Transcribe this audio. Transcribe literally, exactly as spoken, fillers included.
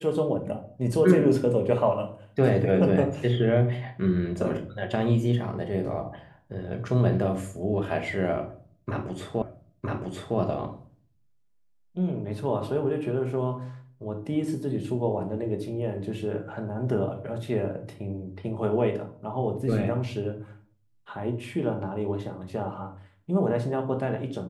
说中文的，你坐这路车走就好了。对对对，其实嗯，怎么说呢？张一机场的这个呃中文的服务还是蛮不错，蛮不错的。嗯，没错，所以我就觉得说，我第一次自己出国玩的那个经验就是很难得，而且挺挺回味的。然后我自己对，当时还去了哪里？我想一下哈，因为我在新加坡待了一整